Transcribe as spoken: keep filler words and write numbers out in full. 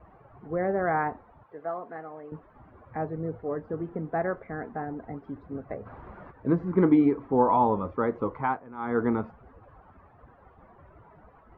where they're at developmentally as we move forward so we can better parent them and teach them the faith. And this is going to be for all of us, right? So Kat and I are going to